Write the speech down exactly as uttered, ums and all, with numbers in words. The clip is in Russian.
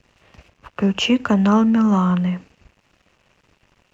включи канал миланы